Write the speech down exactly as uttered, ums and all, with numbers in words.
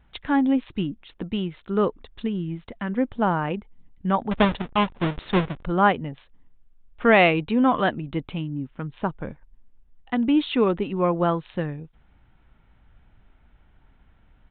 kindly speech the beast looked pleased, and replied, not without an awkward sort of politeness, "Pray do not let me detain you from supper, and be sure that you are well served."